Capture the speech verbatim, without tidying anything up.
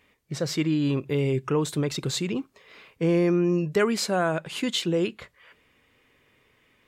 It's a city uh, close to Mexico City. Um, there is a huge lake.